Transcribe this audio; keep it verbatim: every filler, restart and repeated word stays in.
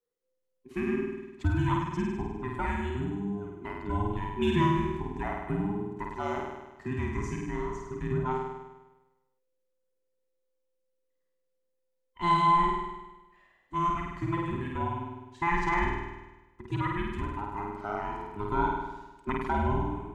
ฉันไม่อยากจะผมเป็นฝ่ายดูนักร้องมีเรื่องที่ผมอยากดูแต่แท้คือในตัวซิงเกิลคือเป็นว่าอ๋อเออมันคือมันอยู่ในร้องใช่ใช่ที่มันเป็นจุดผ่านทางแล้วก็มันเข้า